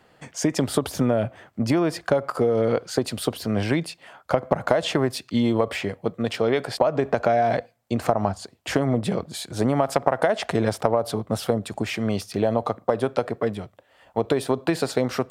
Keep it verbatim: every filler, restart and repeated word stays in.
С этим, собственно, делать, как с этим, собственно, жить, как прокачивать и вообще. Вот на человека падает такая информация. Что ему делать? Заниматься прокачкой или оставаться вот на своем текущем месте? Или оно как пойдет, так и пойдет? Вот, то есть вот ты со своим